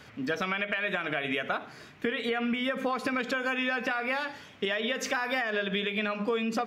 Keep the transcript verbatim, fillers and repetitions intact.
जैसा मैंने पहले जानकारी दिया था। फिर एम बी ए फोर्थ सेमेस्टर का रिजल्ट आ गया, ए आई एच का आ गया, एल एल बी, लेकिन हमको इन सब